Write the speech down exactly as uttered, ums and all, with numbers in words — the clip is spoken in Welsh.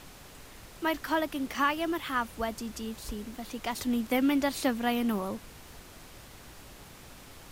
Mae'r coleg yn cau am yr haf wedi dydd Llun, felly gallwn ni ddim mynd â'r llyfrau yn ôl.